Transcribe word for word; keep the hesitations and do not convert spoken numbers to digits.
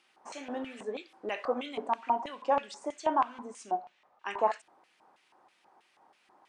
Ancienne menuiserie, la commune est implantée au cœur du septième arrondissement, un quartier